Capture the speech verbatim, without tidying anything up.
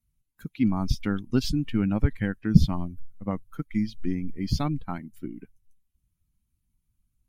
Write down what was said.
Cookie Monster listened to another character's song about cookies being a sometime food.